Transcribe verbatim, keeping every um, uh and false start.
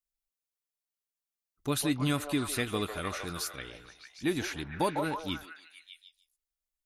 После дневки у всех было хорошее настроение. Люди шли бодро и...